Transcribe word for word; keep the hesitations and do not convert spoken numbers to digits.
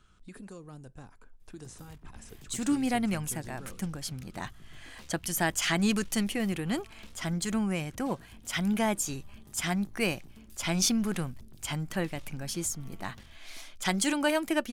주름이라는 명사가 붙은 것입니다. 접두사 잔이 붙은 표현으로는 잔주름 외에도 잔가지, 잔꾀, 잔심부름, 잔털 같은 것이 있습니다. 잔주름과 형태가